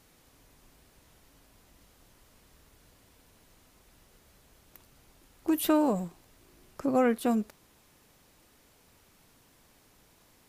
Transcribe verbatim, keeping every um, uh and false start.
그쵸. 그거를 좀,